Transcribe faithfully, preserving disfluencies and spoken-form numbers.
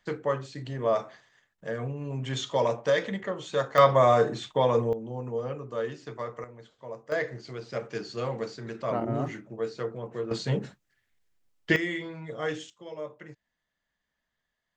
você pode seguir lá. É um de escola técnica, você acaba a escola no nono ano, daí você vai para uma escola técnica, você vai ser artesão, vai ser metalúrgico, vai ser alguma coisa assim. Tem a escola